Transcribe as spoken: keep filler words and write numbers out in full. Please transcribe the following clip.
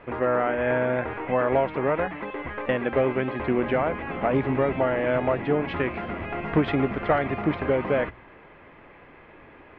Where I uh, where I lost the rudder and the boat went into a jibe. I even broke my uh, my joystick, pushing the trying to push the boat back.